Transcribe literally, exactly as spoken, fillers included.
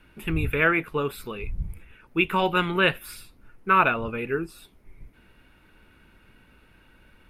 to me very closely. We call them lifts, not elevators.